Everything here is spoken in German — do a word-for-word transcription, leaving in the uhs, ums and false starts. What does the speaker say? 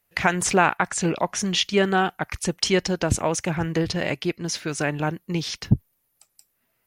Kanzler Axel Oxenstierna akzeptierte das ausgehandelte Ergebnis für sein Land nicht.